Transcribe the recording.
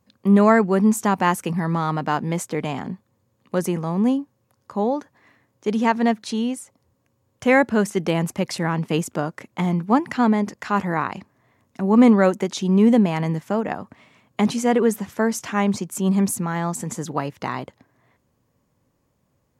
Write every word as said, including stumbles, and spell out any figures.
Nora wouldn't stop asking her mom about Mister Dan. Was he lonely? Cold? Did he have enough cheese? Tara posted Dan's picture on Facebook, and one comment caught her eye. A woman wrote that she knew the man in the photo, and she said it was the first time she'd seen him smile since his wife died.